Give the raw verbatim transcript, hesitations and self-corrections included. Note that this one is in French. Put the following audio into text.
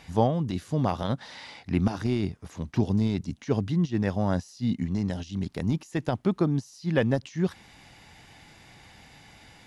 vent des fonds marins. Les marées font tourner des turbines, générant ainsi une énergie mécanique. C'est un peu comme si la nature